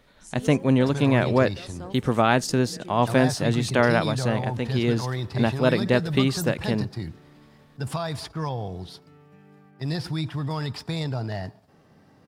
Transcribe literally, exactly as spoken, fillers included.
I think when you're looking at what he provides to this offense, as you started out by saying, I think he is an athletic depth piece that can... The five scrolls. In this week, we're going to expand on that.